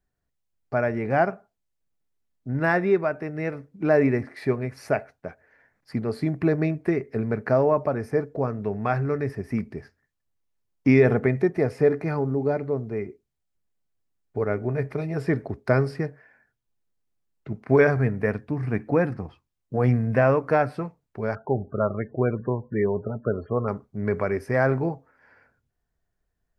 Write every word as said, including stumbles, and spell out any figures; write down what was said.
para llegar, nadie va a tener la dirección exacta, sino simplemente el mercado va a aparecer cuando más lo necesites. Y de repente te acerques a un lugar donde, por alguna extraña circunstancia, tú puedas vender tus recuerdos o en dado caso puedas comprar recuerdos de otra persona. Me parece algo